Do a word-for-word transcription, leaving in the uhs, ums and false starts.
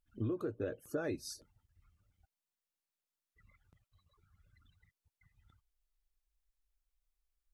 Look at that face.